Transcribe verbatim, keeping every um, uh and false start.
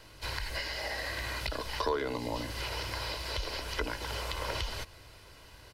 I'll call you in the morning. Good night.